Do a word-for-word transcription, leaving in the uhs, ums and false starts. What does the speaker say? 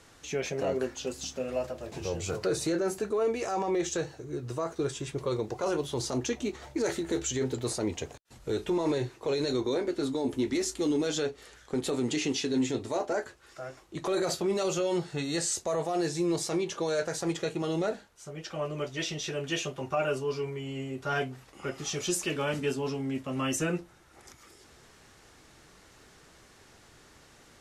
osiem tak. nagród przez cztery lata praktycznie. Dobrze, to jest jeden z tych gołębi, a mamy jeszcze dwa, które chcieliśmy kolegom pokazać, bo to są samczyki i za chwilkę przyjdziemy też do samiczek. Tu mamy kolejnego gołębia, to jest gołąb niebieski o numerze końcowym tysiąc siedemdziesiąt dwa, tak? Tak. I kolega wspominał, że on jest sparowany z inną samiczką, a ta samiczka jaki ma numer? Samiczka ma numer tysiąc siedemdziesiąt, tą parę złożył mi, tak jak praktycznie wszystkie gołębie złożył mi pan Majsen.